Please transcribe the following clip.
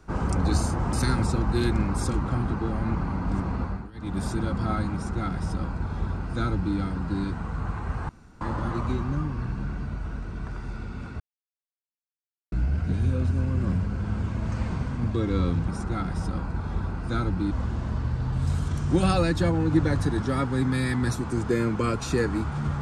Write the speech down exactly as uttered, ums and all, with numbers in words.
It just sounds so good and so comfortable. I'm, I'm ready to sit up high in the sky, so that'll be all good. Everybody getting on. What the hell's going on? But uh, the sky, so that'll be. We'll holler at y'all when we get back to the driveway, man. Mess with this damn box Chevy.